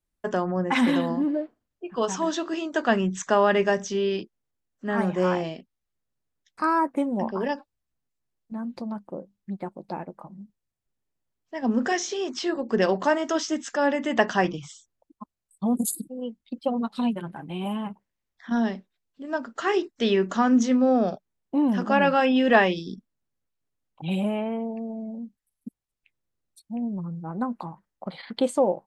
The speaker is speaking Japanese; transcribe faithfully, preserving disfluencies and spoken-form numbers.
だとは思うんですけど、結構装はい。飾品とかに使われがちなのはいはい。で、ああ、でも、あ、なんか裏、なんとなく見たことあるかも。なんか昔中国でお金として使われてた貝です。本当に貴重な貝なんだね。はい。で、なんか貝っていう漢字もうんう宝貝由来。ん。へえ、そうなんだ。なんか、これ吹けそ